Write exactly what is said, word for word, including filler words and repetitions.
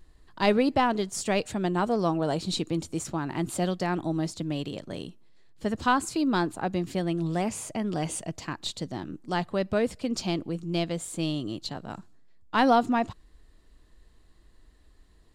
I rebounded straight from another long relationship into this one and settled down almost immediately. For the past few months, I've been feeling less and less attached to them, like we're both content with never seeing each other. I love my